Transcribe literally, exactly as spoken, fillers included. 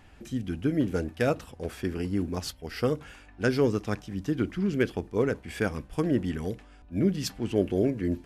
De deux mille vingt-quatre, en février ou mars prochain, l'agence d'attractivité de Toulouse Métropole a pu faire un premier bilan. Nous disposons donc d'une